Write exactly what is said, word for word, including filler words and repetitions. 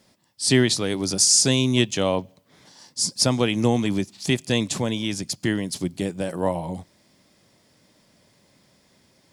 Seriously, it was a senior job. Somebody normally with fifteen, twenty years experience would get that role.